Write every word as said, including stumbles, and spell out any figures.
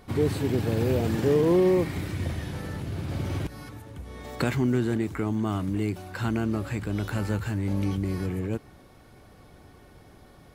सुरु भयो हाम्रो। काठमाडौँ जाने क्रममा हामीले खाना नखाइकन खाजा खाने निर्णय गरेर